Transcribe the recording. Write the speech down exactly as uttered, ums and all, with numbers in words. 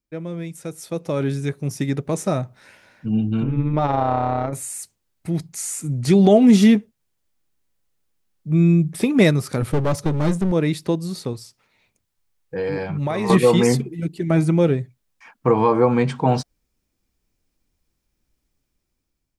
extremamente satisfatório de ter conseguido passar. Uhum. Mas, putz, de longe, hum, sem menos, cara. Foi o boss que eu mais demorei de todos os Souls. O É, mais difícil provavelmente, e o que mais demorei. provavelmente com